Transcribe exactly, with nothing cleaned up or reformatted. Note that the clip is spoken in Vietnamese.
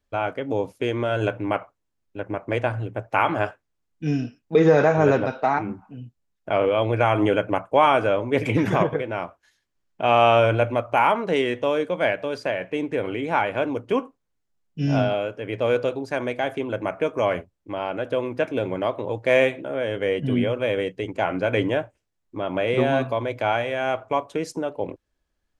Là cái bộ phim ờ, lật mặt, lật mặt mấy ta, lật mặt tám hả? Ừ, bây giờ đang là Lật lần mặt, mặt ừ. tám. Ừ. Ờ ông ấy ra nhiều lật mặt quá giờ không biết cái nào với cái nào. Ờ, lật mặt tám thì tôi có vẻ tôi sẽ tin tưởng Lý Hải hơn một chút. Ừ. Ờ, tại vì tôi tôi cũng xem mấy cái phim lật mặt trước rồi, mà nói chung chất lượng của nó cũng ok. Nó về, về chủ Ừ. yếu về về tình cảm gia đình nhá, mà mấy Đúng ờ, rồi. có mấy cái ờ, plot twist nó cũng